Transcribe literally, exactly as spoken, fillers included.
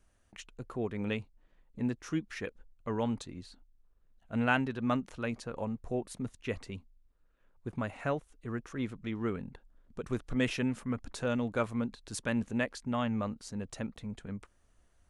accordingly in the troop ship Orontes, and landed a month later on Portsmouth jetty, with my health irretrievably ruined, but with permission from a paternal government to spend the next nine months in attempting to improve.